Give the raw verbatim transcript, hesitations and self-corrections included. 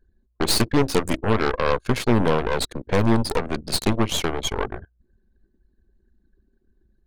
Recipients of the Order are officially known as Companions of the Distinguished Service Order.